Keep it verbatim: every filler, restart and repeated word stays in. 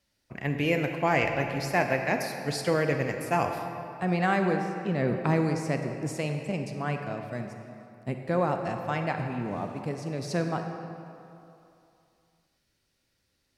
And be in the quiet, like you said, like, that's restorative in itself. I mean, I was, you know, I always said the same thing to my girlfriends. Like, go out there, find out who you are, because, you know, so much